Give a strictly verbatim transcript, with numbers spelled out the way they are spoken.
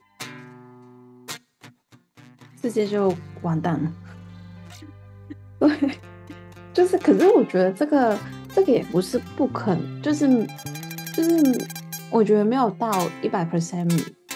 世界就完蛋了。对，就是可是我觉得这个这个也不是不可能，就是就是我觉得没有到一百 percent